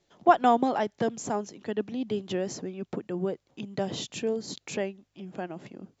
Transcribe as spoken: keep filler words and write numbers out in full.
What normal item sounds incredibly dangerous when you put the word industrial strength in front of you